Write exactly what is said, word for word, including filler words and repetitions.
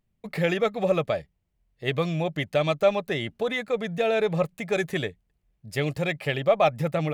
ମୁଁ ଖେଳିବାକୁ ଭଲପାଏ, ଏବଂ ମୋ ପିତାମାତା ମୋତେ ଏପରି ଏକ ବିଦ୍ୟାଳୟରେ ଭର୍ତ୍ତି କରିଥିଲେ ଯେଉଁଠାରେ ଖେଳିବା ବାଧ୍ୟତାମୂଳକ।